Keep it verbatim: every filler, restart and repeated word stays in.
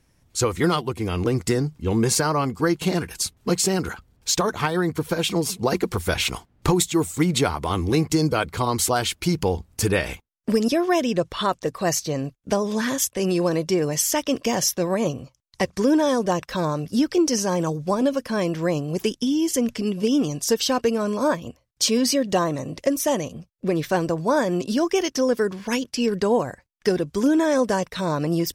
So if you're not looking on LinkedIn, you'll miss out on great candidates like Sandra. Start hiring professionals like a professional. Post your free job on linkedin dot com slash people today. When you're ready to pop the question, the last thing you want to do is second guess the ring. At Blue Nile dot com, you can design a one-of-a-kind ring with the ease and convenience of shopping online. Choose your diamond and setting. When you find the one, you'll get it delivered right to your door. Go to Blue Nile dot com and use